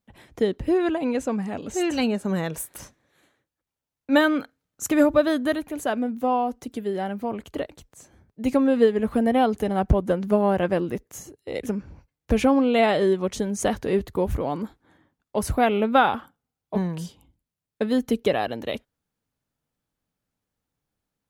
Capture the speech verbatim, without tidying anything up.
typ hur länge som helst. Hur länge som helst. Men ska vi hoppa vidare till så här, men vad tycker vi är en folkdräkt? Det kommer vi väl generellt i den här podden vara väldigt liksom, personliga i vårt synsätt och utgå från oss själva och mm. vad vi tycker är en dräkt.